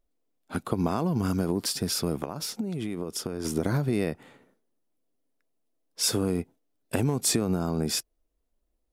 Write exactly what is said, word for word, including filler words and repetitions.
Ako málo máme v úcte svoj vlastný život, svoje zdravie, svoj emocionálny stav.